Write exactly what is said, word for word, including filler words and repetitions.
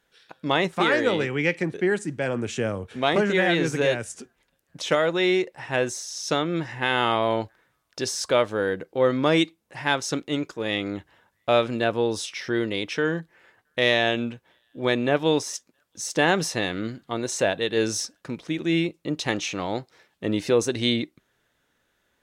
My theory... Finally, we get Conspiracy Ben on the show. My Pleasure theory is that guest. Charlie has somehow discovered, or might have some inkling of Neville's true nature. And when Neville st- stabs him on the set, it is completely intentional, and he feels that he